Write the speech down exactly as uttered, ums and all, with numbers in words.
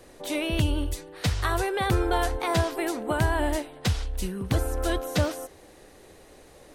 Dream, I remember every word you whispered so